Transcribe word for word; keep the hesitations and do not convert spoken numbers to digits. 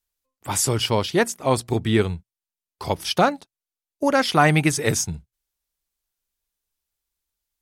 Was soll Schorsch jetzt ausprobieren? Kopfstand oder schleimiges Essen?